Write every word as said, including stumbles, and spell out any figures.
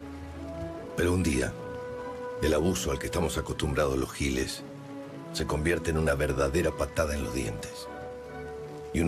Pero un día, el abuso al que estamos acostumbrados los giles se convierte en una verdadera patada en los dientes.